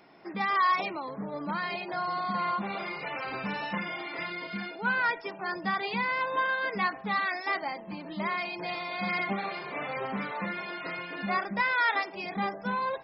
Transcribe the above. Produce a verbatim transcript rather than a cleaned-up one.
daa'imo rumayno waajibkan daryeelo naftaan laba diblayne dardarankii rasuul